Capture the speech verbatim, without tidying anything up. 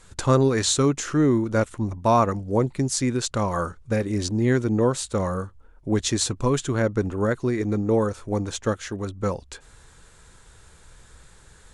The tunnel is so true that from the bottom one can see the star that is near the North Star, which is supposed to have been directly in the north when the structure was built.